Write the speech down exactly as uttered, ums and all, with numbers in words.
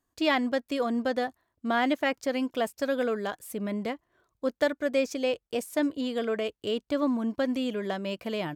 നൂറ്റിഅൻപത്തിഒൻപത് manufacturing ക്ലസ്റ്ററുകളുള്ള cement, ഉത്തർപ്രദേശിലെ എസ്എംഇകളുടെ ഏറ്റവും മുൻപന്തിയിലുള്ള മേഖലയാണ്.